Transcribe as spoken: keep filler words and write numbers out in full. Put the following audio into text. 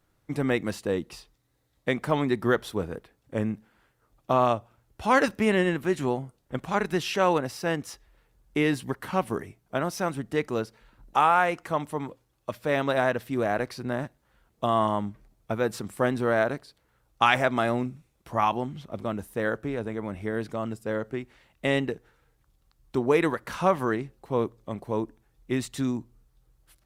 to make mistakes and coming to grips with it. And uh, part of being an individual and part of this show, in a sense, is recovery. I know it sounds ridiculous. I come from a family, I had a few addicts in that. Um, I've had some friends who are addicts. I have my own problems. I've gone to therapy. I think everyone here has gone to therapy. And the way to recovery, quote unquote, is to